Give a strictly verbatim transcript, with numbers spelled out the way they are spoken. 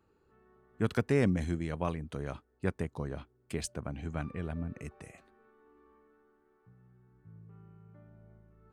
jotka teemme hyviä valintoja ja tekoja kestävän hyvän elämän eteen.